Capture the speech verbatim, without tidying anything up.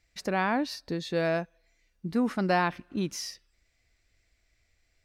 luisteraars. Dus uh, doe vandaag iets